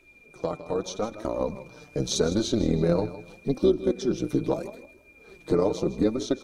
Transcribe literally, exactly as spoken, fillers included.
clock parts dot com and send us an email. Include pictures if you'd like. You can also give us a